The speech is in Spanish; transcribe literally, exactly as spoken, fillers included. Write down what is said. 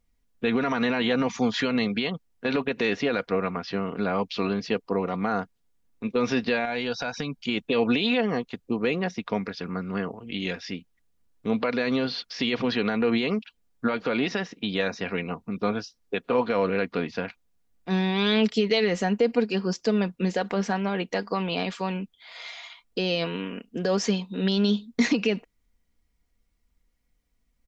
de alguna manera ya no funcionen bien. Es lo que te decía la programación, la obsolencia programada. Entonces ya ellos hacen que te obligan a que tú vengas y compres el más nuevo y así. En un par de años sigue funcionando bien, lo actualizas y ya se arruinó. Entonces te toca volver a actualizar. Mm, qué interesante porque justo me, me está pasando ahorita con mi iPhone em, doce mini, que